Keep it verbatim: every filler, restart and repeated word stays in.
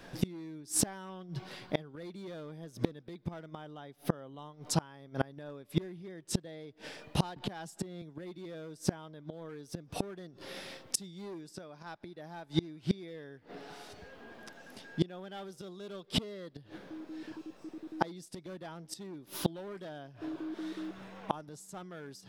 you, sound and radio has been a big part of my life for a long time, and I know if you're here today, podcasting, radio, sound, and more is important to you, so happy to have you here. You know, when I was a little kid, I used to go down to Florida on the summers